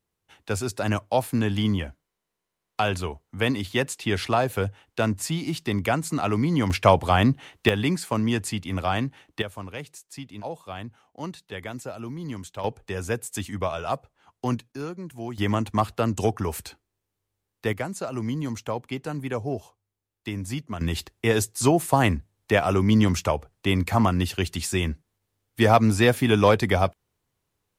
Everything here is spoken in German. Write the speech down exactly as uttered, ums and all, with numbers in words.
Das ist eine offene Linie. Also, wenn ich jetzt hier schleife, dann ziehe ich den ganzen Aluminiumstaub rein, der links von mir zieht ihn rein, der von rechts zieht ihn auch rein und der ganze Aluminiumstaub, der setzt sich überall ab und irgendwo jemand macht dann Druckluft. Der ganze Aluminiumstaub geht dann wieder hoch. Den sieht man nicht, er ist so fein, der Aluminiumstaub, den kann man nicht richtig sehen. Wir haben sehr viele Leute gehabt,